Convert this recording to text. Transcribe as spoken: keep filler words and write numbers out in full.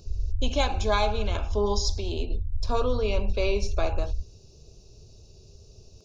He kept driving at full speed, totally unfazed by the